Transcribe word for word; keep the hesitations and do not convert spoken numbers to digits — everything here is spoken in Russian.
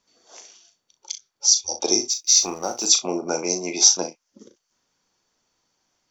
смотреть семнадцать мгновений весны